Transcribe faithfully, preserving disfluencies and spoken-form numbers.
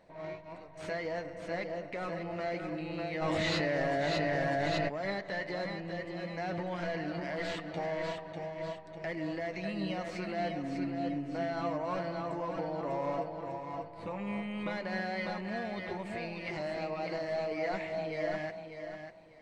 سيذكر من يخشى ويتجنبها الأشقى الذي يصلى النار الكبرى ثم لا يموت فيها ولا يحيا